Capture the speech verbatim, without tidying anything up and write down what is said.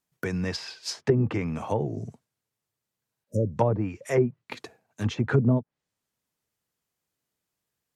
in this stinking hole. Her body ached, and she could not